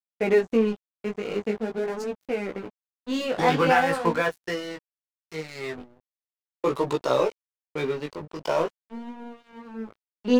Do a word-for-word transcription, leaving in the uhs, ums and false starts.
Pero sí, ese, ese juego era muy chévere. ¿Y, ¿Y alguna vez jugaste eh, por computador? ¿Juegos de computador? Mm,